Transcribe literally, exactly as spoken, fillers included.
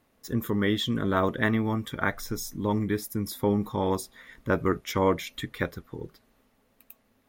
This information allowed anyone to access long-distance phone calls that were charged to Catapult.